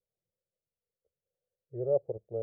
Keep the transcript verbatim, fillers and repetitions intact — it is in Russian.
игра фортнайт